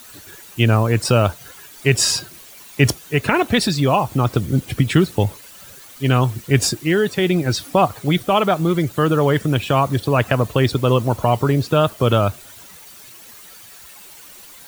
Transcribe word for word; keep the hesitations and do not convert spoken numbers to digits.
You know, it's uh, it's it's it kind of pisses you off, not to, to be truthful. You know, it's irritating as fuck. We've thought about moving further away from the shop just to like have a place with a little bit more property and stuff, but uh,